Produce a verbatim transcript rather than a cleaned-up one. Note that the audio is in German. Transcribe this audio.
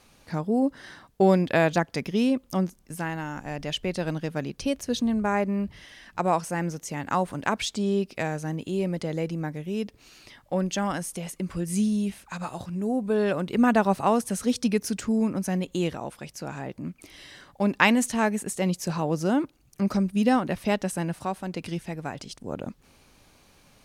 Carew und äh, Jacques de Gris und seiner, äh, der späteren Rivalität zwischen den beiden, aber auch seinem sozialen Auf- und Abstieg, äh, seine Ehe mit der Lady Marguerite. Und Jean ist, der ist impulsiv, aber auch nobel und immer darauf aus, das Richtige zu tun und seine Ehre aufrechtzuerhalten. Und eines Tages ist er nicht zu Hause und kommt wieder und erfährt, dass seine Frau von de Gris vergewaltigt wurde.